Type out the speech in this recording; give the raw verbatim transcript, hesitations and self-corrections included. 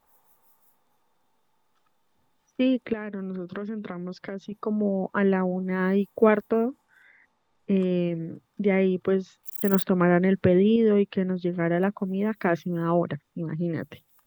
Sí, claro, nosotros entramos casi como a la una y cuarto. em, de ahí pues que nos tomaran el pedido y que nos llegara la comida casi una hora, imagínate.